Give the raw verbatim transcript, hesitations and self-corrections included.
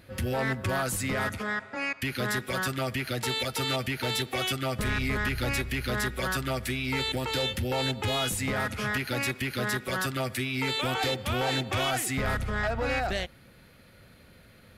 Vamos baseado. Pica de quatro novinha, pica de quatro novinha, pica de quatro novinha, pica de pica de quatro novinha, enquanto eu bolo baseado. Pica de pica de quatro novinha, enquanto eu bolo baseado. Aí, mulher.